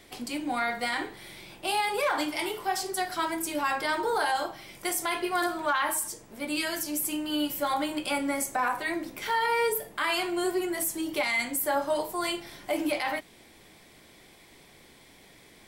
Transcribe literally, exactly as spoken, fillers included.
can do more of them. And yeah, leave any questions or comments you have down below. This might be one of the last videos you see me filming in this bathroom because I am moving this weekend, so hopefully I can get everything